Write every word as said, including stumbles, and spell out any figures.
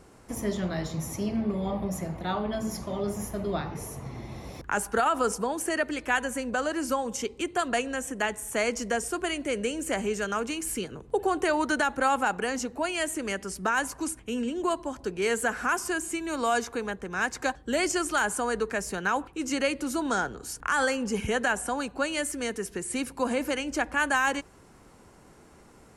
regionais de ensino, no órgão central e nas escolas estaduais. As provas vão ser aplicadas em Belo Horizonte e também na cidade sede da Superintendência Regional de Ensino. O conteúdo da prova abrange conhecimentos básicos em língua portuguesa, raciocínio lógico em matemática, legislação educacional e direitos humanos, além de redação e conhecimento específico referente a cada área